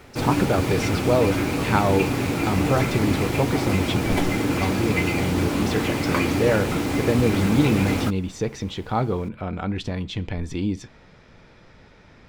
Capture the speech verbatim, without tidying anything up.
Talk about this as well as how um, her activities were focused on the chimpanzee and, and the research activities there. But then there was a meeting in nineteen eighty-six in Chicago on, on understanding chimpanzees.